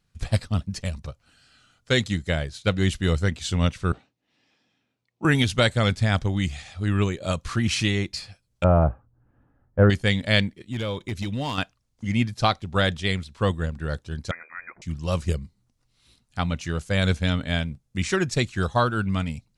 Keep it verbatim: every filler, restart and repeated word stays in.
back on in Tampa. Thank you, guys. W H B O, thank you so much for bringing us back on in Tampa. We we really appreciate uh, everything. And, you know, if you want, you need to talk to Brad James, the program director, and tell him you love him, how much you're a fan of him, and be sure to take your hard-earned money